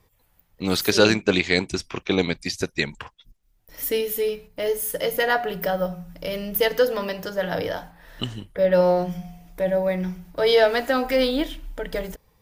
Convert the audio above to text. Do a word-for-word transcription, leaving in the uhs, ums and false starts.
No es que seas Sí, inteligente, es porque le metiste tiempo. sí, sí, es, es ser aplicado en ciertos momentos de la vida. Ujú. Pero, pero bueno. Oye, yo me tengo que ir porque ahorita